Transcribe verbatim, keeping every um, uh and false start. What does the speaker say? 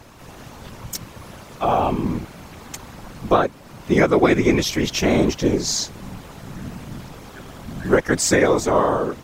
Um, but the other way the industry's changed is record sales are